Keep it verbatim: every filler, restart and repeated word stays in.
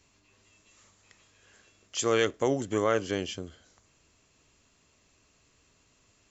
человек паук сбивает женщин